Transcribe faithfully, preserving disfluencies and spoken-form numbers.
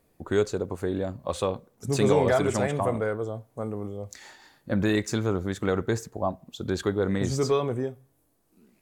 køre tættere på failure, og så tænke over situationskrav. Nu hvad så? Hvordan du vil så? Jamen det er ikke tilfældet, for vi skulle lave det bedste program, så det skulle ikke være det mest. Jeg synes, det er bedre med fire.